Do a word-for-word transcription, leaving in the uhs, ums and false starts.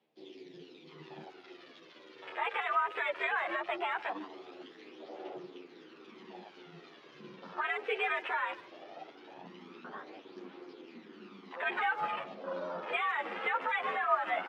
That guy walked right through it. Nothing happened. Why don't you give it a try? Go jump. Yeah, jump right in the middle of it.